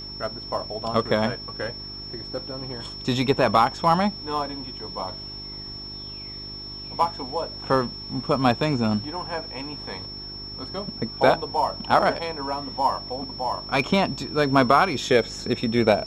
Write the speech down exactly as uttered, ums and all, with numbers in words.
Grab this part. Hold on. Okay. To it. Okay. Take a step down to here. Did you get that box for me? No, I didn't get you a box. A box of what? For putting my things in. You don't have anything. Let's go. Like Hold that? the bar. Hold All right. your hand around the bar. Hold the bar. I can't do, like, my body shifts if you do that.